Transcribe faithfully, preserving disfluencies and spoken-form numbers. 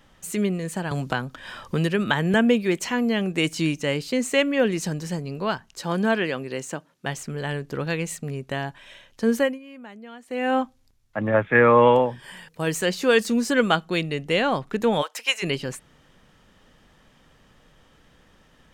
말씀 있는 사랑방, 오늘은 만남의 교회 창량대 지휘자이신 세뮤얼 리 전도사님과 전화를 연결해서 말씀을 나누도록 하겠습니다. 전도사님 안녕하세요. 안녕하세요. 벌써 시월 중순을 맞고 있는데요. 그동안 어떻게 지내셨어요?